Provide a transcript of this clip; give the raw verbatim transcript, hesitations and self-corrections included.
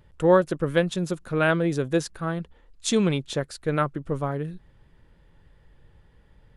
Towards the prevention of calamities of this kind, too many checks cannot be provided.